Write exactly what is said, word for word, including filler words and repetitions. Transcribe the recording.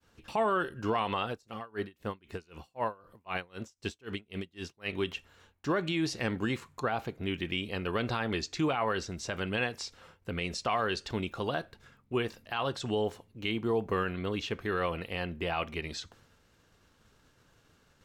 Horror drama. It's an R-rated film because of horror, violence, disturbing images, language, drug use, and brief graphic nudity. And the runtime is two hours and seven minutes. The main star is Toni Collette, with Alex Wolff, Gabriel Byrne, Millie Shapiro, and Ann Dowd getting support.